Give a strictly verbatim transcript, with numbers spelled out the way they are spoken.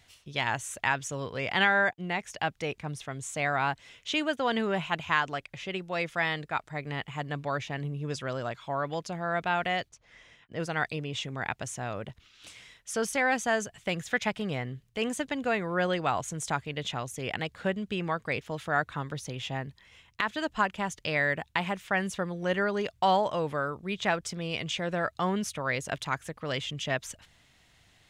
Yes, absolutely. And our next update comes from Sarah. She was the one who had had like a shitty boyfriend, got pregnant, had an abortion, and he was really like horrible to her about it. It was on our Amy Schumer episode. So Sarah says, thanks for checking in. Things have been going really well since talking to Chelsea, and I couldn't be more grateful for our conversation. After the podcast aired, I had friends from literally all over reach out to me and share their own stories of toxic relationships.